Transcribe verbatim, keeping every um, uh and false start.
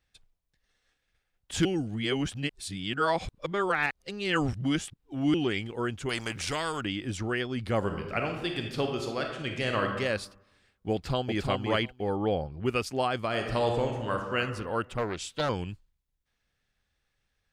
ruling or into a majority Israeli government. I don't think until this election, again, our guest will tell me if I'm right or wrong. With us live via telephone from our friends at Art Torah Stone,